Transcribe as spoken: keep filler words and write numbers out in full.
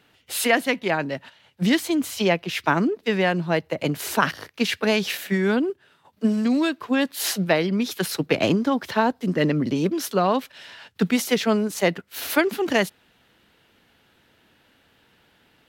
Sehr, sehr gerne. Wir sind sehr gespannt. Wir werden heute ein Fachgespräch führen. Nur kurz, weil mich das so beeindruckt hat in deinem Lebenslauf. Du bist ja schon seit fünfunddreißig